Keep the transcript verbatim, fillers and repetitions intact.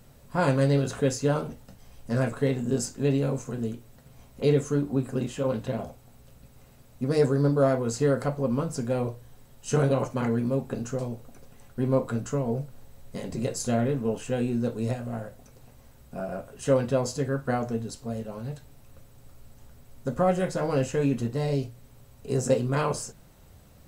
Hi, my name is Chris Young, and I've created this video for the Adafruit Weekly Show and Tell. You may have remember I was here a couple of months ago showing off my remote control. Remote control, and to get started, we'll show you that we have our uh, Show and Tell sticker proudly displayed on it. The projects I want to show you today is a mouse